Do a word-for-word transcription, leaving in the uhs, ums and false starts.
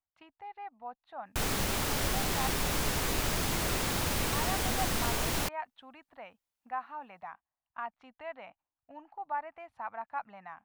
ᱪᱤᱛᱟᱹᱨ ᱨᱮ ᱵᱚᱪᱪᱚᱱ ᱨᱮᱭᱟᱜ ᱪᱩᱨᱤᱛ ᱨᱮᱭ ᱜᱟᱦᱟᱣ ᱞᱮᱫᱟ ᱟᱨ ᱪᱤᱛᱟᱹᱨ ᱨᱮ ᱩᱱᱠᱩ ᱵᱟᱨᱮᱛᱮ ᱥᱟᱵ ᱨᱟᱠᱟᱵ ᱞᱮᱱᱟ।